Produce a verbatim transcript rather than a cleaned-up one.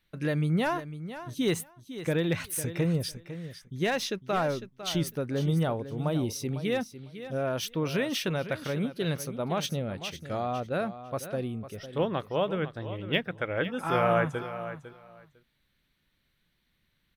Для меня, для меня есть, есть корреляция, конечно. конечно. Я считаю, Я считаю чисто для чисто меня, вот для в моей вот семье, семье э, что женщина — это хранительница домашнего очага, да, по старинке. Что накладывает на нее некоторые обязательства.